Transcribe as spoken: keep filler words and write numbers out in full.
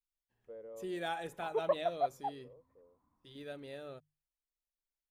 Pero... Sí, da, está, da miedo, sí. Sí, da miedo.